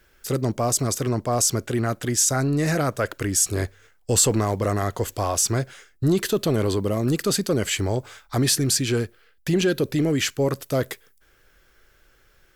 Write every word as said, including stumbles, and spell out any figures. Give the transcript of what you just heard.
V strednom pásme a strednom pásme tri na tri sa nehrá tak prísne osobná obrana ako v pásme. Nikto to nerozobral, nikto si to nevšimol a myslím si, že tým, že je to tímový šport, tak